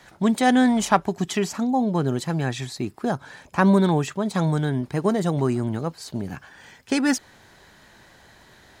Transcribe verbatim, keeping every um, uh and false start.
문자는 샤프 구칠삼공 번으로 참여하실 수 있고요. 단문은 오십 원, 장문은 백 원의 정보 이용료가 붙습니다. 케이비에스